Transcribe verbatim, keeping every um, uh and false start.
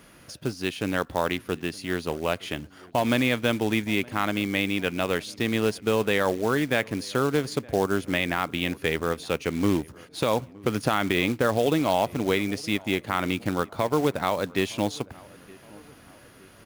position their party for this year's election. While many of them believe the economy may need another stimulus bill, they are worried that conservative supporters may not be in favor of such a move. So, for the time being, they're holding off and waiting to see if the economy can recover without additional support.